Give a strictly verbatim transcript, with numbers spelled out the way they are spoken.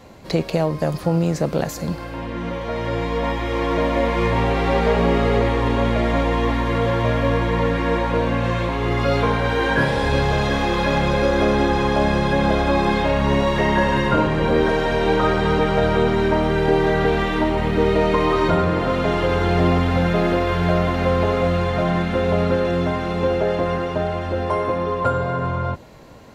Take care of them, for me, is a blessing.